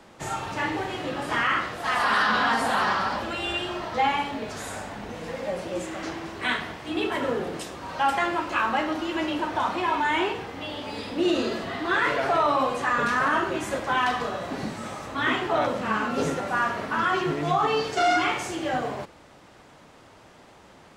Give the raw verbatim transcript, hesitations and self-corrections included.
ฉันพูดได้กี่ภาษาสามภาษา three languages อ่ะทีนี้มาดูเราตั้งคำถามไว้เมื่อกี้มันมีคำตอบให้เราไหมมีมีMichael ถาม มิสเตอร์ Barber Michael ถาม มิสเตอร์ Barber Are you going to Mexico